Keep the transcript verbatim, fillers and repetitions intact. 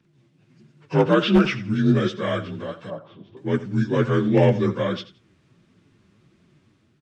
Carfax makes really nice bags and backpacks and stuff. Like, we, like I love their bags.